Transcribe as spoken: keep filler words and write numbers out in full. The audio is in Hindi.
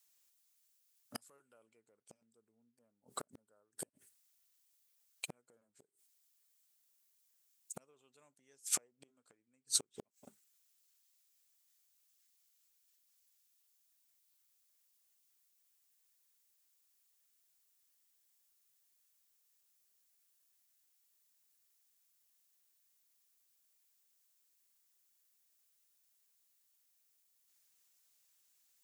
एफर्ट डाल के करते हैं, हम तो ढूंढते हैं, मौका निकालते हैं, क्या करें फिर। मैं तो सोच रहा हूँ पी एस फाइव भी मैं खरीदने की सोच रहा हूँ।